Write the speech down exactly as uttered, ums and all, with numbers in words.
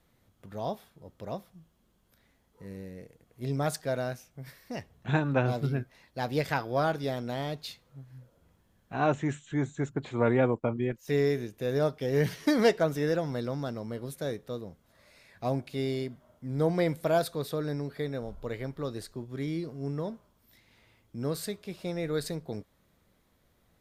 prof o prof, eh, Il Máscaras, Anda. la, la vieja guardia, Nach. Ah, sí, sí, sí, escuchas variado también. Sí, te digo que me considero melómano, me gusta de todo. Aunque no me enfrasco solo en un género. Por ejemplo, descubrí uno, no sé qué género es en concreto,